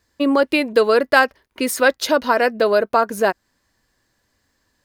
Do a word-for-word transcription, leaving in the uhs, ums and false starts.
मतींत दवरतात की स्वच्छ भारत दवरपाक जाय.